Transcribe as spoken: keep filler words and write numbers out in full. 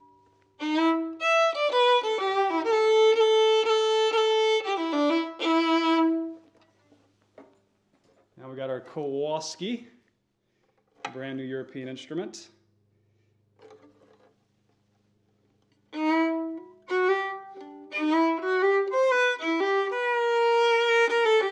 Now we got our Kowalski, brand new European instrument.